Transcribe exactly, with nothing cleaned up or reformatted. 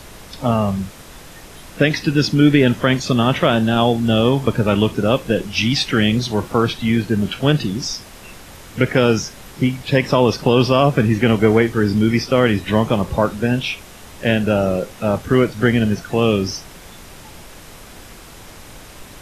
Um, thanks to this movie and Frank Sinatra, I now know, because I looked it up, that G-strings were first used in the twenties, because he takes all his clothes off and he's going to go wait for his movie star, and he's drunk on a park bench, and uh, uh, Pruitt's bringing him his clothes.